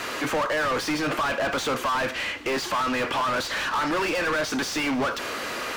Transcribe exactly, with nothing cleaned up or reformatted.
For Arrow, Season five, Episode five is finally upon us. I'm really interested to see what